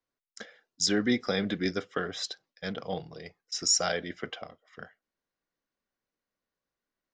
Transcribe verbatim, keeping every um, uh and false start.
Zerbe claimed to be the first, and only, society photographer.